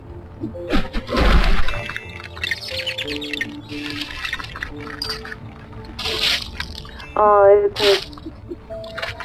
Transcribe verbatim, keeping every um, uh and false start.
Aa evet evet.